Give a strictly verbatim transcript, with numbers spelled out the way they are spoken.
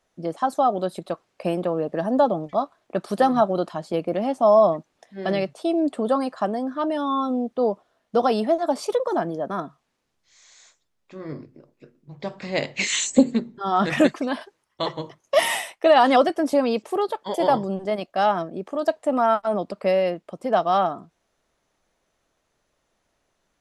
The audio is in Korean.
이제 사수하고도 직접 개인적으로 얘기를 한다든가 그리고 음. 부장하고도 다시 얘기를 해서 만약에 음. 팀 조정이 가능하면 또 너가 이 회사가 싫은 건 아니잖아. 좀 복잡해. 아, 그렇구나. 어, 그래, 아니, 어쨌든 지금 이 어, 프로젝트가 어. 문제니까 이 프로젝트만 어떻게 버티다가